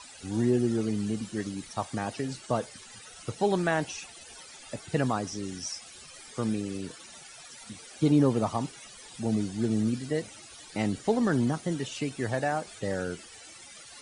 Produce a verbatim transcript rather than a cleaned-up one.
really, really nitty-gritty, tough matches, but the Fulham match epitomizes, for me, getting over the hump when we really needed it. And Fulham are nothing to shake your head at. They're